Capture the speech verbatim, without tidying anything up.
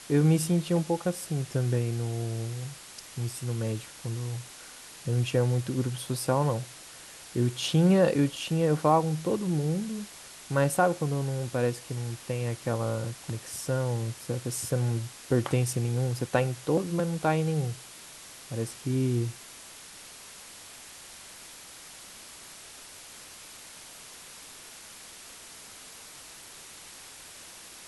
Eu me senti um pouco assim também no, no ensino médio, quando eu não tinha muito grupo social, não. Eu tinha, eu tinha, eu falava com todo mundo, mas sabe quando não parece que não tem aquela conexão, sabe, você não pertence a nenhum, você tá em todos, mas não tá em nenhum. Parece que